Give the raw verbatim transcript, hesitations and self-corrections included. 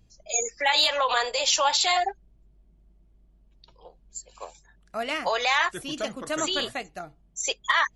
El flyer lo mandé yo ayer. Uh, se corta. Hola. Hola. ¿Te sí, te escuchamos perfecto. Sí. perfecto. Sí. Ah,